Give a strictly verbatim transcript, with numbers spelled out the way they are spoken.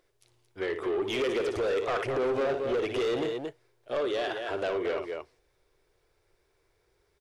Very cool. You guys got to play Ark Nova yet again. Oh, yeah. How'd that one go?